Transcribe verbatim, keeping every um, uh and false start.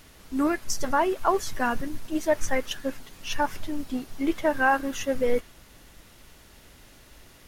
Nur zwei Ausgaben dieser Zeitschrift schafften die literarische Welt.